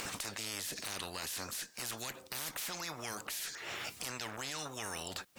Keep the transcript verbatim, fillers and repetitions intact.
to these adolescents is what actually works in the real world